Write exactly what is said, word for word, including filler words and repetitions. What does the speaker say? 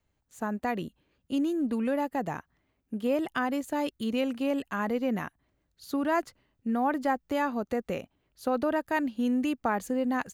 ᱥᱟᱱᱛᱟᱲᱤ ᱤᱧᱤᱧ ᱫᱩᱞᱟᱹᱲ ᱟᱠᱟᱫᱟ ᱜᱮᱞᱟᱨᱮᱥᱟᱭ ᱤᱨᱟᱹᱞ ᱜᱮᱞ ᱟᱨᱮ ᱨᱮᱱᱟᱜ ᱥᱩᱨᱟᱡᱽ ᱱᱚᱲᱡᱟᱛᱭᱟ ᱦᱚᱛᱮᱛᱮ ᱥᱚᱫᱚᱨ ᱟᱠᱟᱱ ᱦᱤᱱᱫᱤ ᱯᱟᱹᱨᱥᱤ ᱨᱮᱱᱟᱜ